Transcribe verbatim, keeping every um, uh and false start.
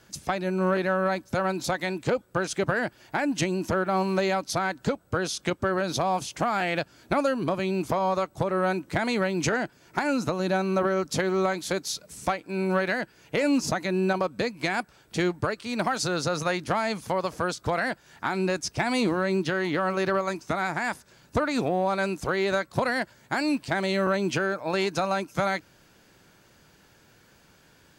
Fighting Raider right there in second, Cooper Scooper, and Gene third on the outside. Cooper Scooper is off stride. Now they're moving for the quarter, and Cammy Ranger has the lead on the road to lengths. It's Fighting Raider in second, number Big Gap to Breaking Horses as they drive for the first quarter, and it's Cammy Ranger, your leader, a length and a half. thirty-one and three the quarter, and Cammy Ranger leads a length and a